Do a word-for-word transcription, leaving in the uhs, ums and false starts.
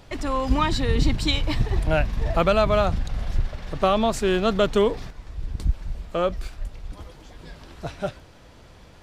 Au moins j'ai pied. Ouais. Ah bah là voilà. Apparemment c'est notre bateau. Hop.